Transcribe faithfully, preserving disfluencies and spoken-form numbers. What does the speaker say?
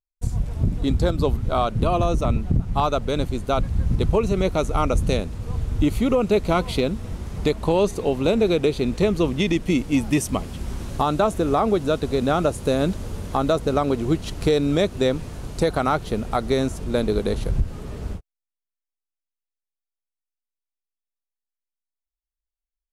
In terms of uh, dollars and other benefits that the policymakers understand, if you don't take action, the cost of land degradation in terms of G D P is this much. And that's the language that they can understand, and that's the language which can make them take an action against land degradation.